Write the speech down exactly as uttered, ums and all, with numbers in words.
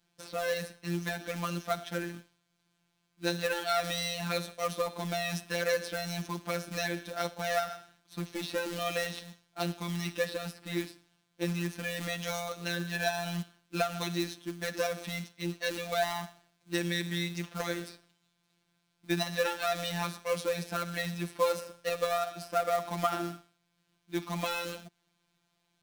industrialized in vehicle manufacturing. The Nigerian Army has also commenced direct training for personnel to acquire sufficient knowledge and communication skills in the three major Nigerian languages to better fit in anywhere they may be deployed. The Nigerian Army has also established the first ever cyber command. The command